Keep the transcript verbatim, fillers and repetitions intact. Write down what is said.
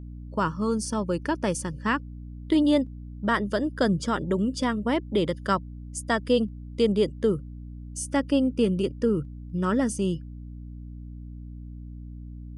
quả hơn so với các tài sản khác. Tuy nhiên, bạn vẫn cần chọn đúng trang web để đặt cọc. Staking tiền điện tử. Staking tiền điện tử, nó là gì?